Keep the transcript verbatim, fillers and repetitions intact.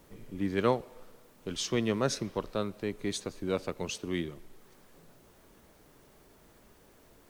Lideró el sueño más importante que esta ciudad ha construido.